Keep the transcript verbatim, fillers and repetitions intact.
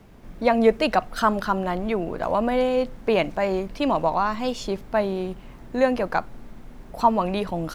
ยังยึดติดกับคำคำนั้นอยู่แต่ว่าไม่ได้เปลี่ยนไปที่หมอบอกว่าให้ชิฟต์ไปเรื่องเกี่ยวกับความหวังดีของ